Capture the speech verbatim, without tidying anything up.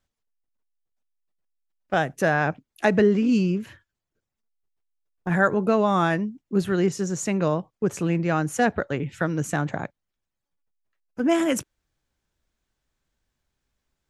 But uh, I believe My Heart Will Go On was released as a single with Celine Dion separately from the soundtrack. But man, it's